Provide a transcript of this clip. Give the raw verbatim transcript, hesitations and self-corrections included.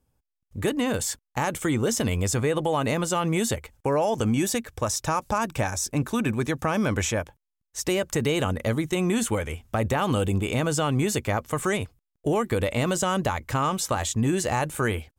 Good news. Ad-free listening is available on Amazon Music for all the music plus top podcasts included with your Prime membership. Stay up to date on everything newsworthy by downloading the Amazon Music app for free or go to amazon.com slash news ad free.